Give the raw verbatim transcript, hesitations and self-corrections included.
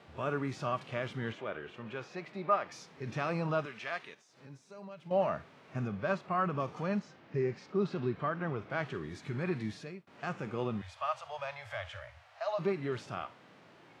buttery soft cashmere sweaters from just sixty bucks, Italian leather jackets, and so much more. And the best part about Quince, they exclusively partner with factories committed to safe, ethical, and responsible manufacturing. Elevate your style.